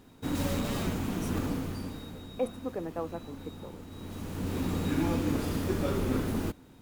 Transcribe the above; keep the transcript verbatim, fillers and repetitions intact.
Esto es lo que me causa conflicto, güey.